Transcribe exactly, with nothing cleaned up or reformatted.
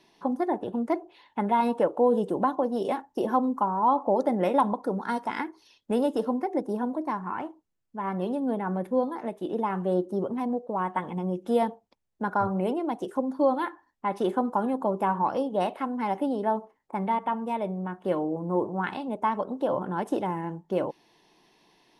Không thích là chị không thích. Thành ra như kiểu cô dì chú bác của chị á, chị không có cố tình lấy lòng bất cứ một ai cả. Nếu như chị không thích là chị không có chào hỏi. Và nếu như người nào mà thương á, là chị đi làm về chị vẫn hay mua quà tặng người này người kia. Mà còn nếu như mà chị không thương á, là chị không có nhu cầu chào hỏi, ghé thăm hay là cái gì đâu. Thành ra trong gia đình mà kiểu nội ngoại ấy, người ta vẫn kiểu nói chị là kiểu